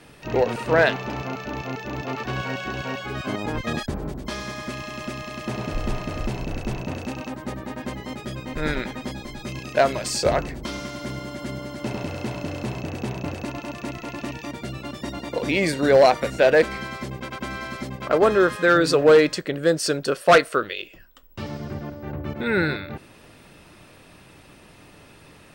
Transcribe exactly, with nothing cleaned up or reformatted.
Your friend. Hmm. That must suck. Well, he's real apathetic. I wonder if there is a way to convince him to fight for me. Hmm.